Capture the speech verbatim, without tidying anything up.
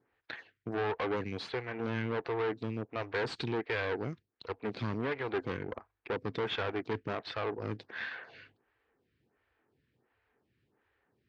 वो अगर मुझसे मिलने आएगा तो वो एकदम अपना बेस्ट लेके आएगा, अपनी खामियां क्यों दिखाएगा? क्या पता शादी के पांच साल बाद